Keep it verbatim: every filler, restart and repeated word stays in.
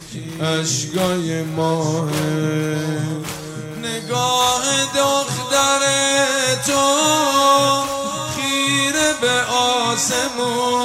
اشکای ماه نگاه دختر تو خیره به آسمون